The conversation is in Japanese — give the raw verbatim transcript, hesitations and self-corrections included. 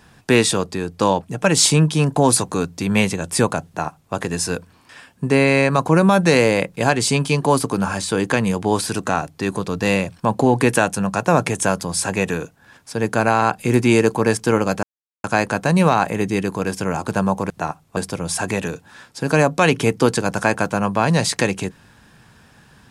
米省というとやっぱり心筋梗塞ってイメージが強かったわけです。で、まあ、これまでやはり心筋梗塞の発症をいかに予防するかということで、まあ、高血圧の方は血圧を下げる。それから エルディーエル コレステロールが高い方には エルディーエル コレステロール、悪玉コレステロールを下げる。それからやっぱり血糖値が高い方の場合にはしっかり血